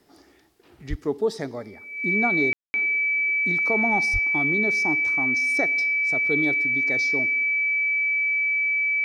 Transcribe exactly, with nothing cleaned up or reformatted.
du propos senghorien. Il n'en est rien. Il commence en mille neuf cent trente-sept sa première publication